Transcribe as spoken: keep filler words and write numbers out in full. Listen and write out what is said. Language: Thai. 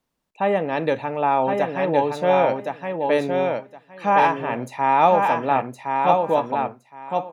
ถ้าอย่างนั้นเดี๋ยวทางเราจะให้วอลเชอร์เป็นค่าอาหารเช้าสำหรับครอบครัวของครอบ